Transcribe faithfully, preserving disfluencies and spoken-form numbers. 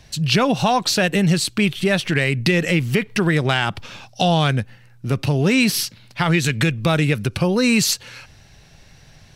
Joe Hogsett, in his speech yesterday, did a victory lap on the police, how he's a good buddy of the police.